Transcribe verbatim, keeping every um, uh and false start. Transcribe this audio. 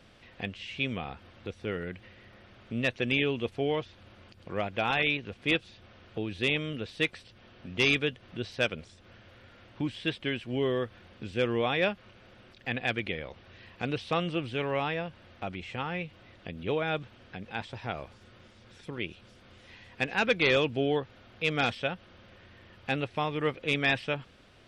and Shema the third, Nethaneel the fourth, Radai the fifth, Ozem the sixth, David the seventh, whose sisters were Zeruiah and Abigail. And the sons of Zeruiah, Abishai, and Joab, and Asahel, three. And Abigail bore Amasa, and the father of Amasa